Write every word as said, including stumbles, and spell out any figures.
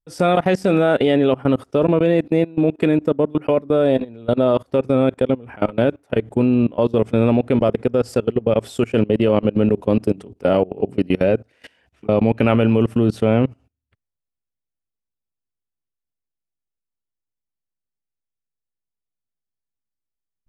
بس انا بحس ان أنا يعني لو هنختار ما بين اتنين، ممكن انت برضو الحوار ده، يعني اللي انا اخترت ان انا اتكلم الحيوانات هيكون اظرف، لان انا ممكن بعد كده استغله بقى في السوشيال ميديا واعمل منه كونتنت وبتاع وفيديوهات، فممكن اعمل منه فلوس، فاهم؟